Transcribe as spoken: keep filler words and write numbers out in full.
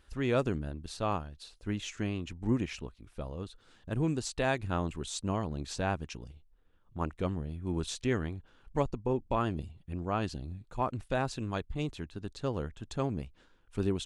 Three other men besides, three strange, brutish-looking fellows, at whom the staghounds were snarling savagely. Montgomery, who was steering, brought the boat by me, and rising, caught and fastened my painter to the tiller to tow me, for there was